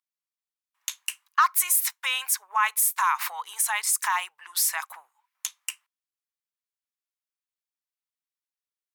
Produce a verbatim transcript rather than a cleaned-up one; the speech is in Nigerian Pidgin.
Artist paints white star for inside sky blue circle.